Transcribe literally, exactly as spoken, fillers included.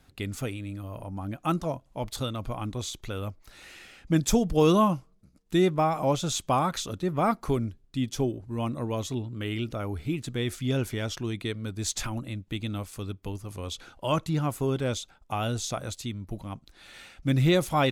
Genforeninger og mange andre optrædener på andres plader. Men To brødre, det var også Sparks, og det var kun de to, Ron og Russell Mael, der jo helt tilbage i fireoghalvfjerds slog igennem med This Town Ain't Big Enough for the Both of Us. Og de har fået deres eget sejrsteam-program. Men her fra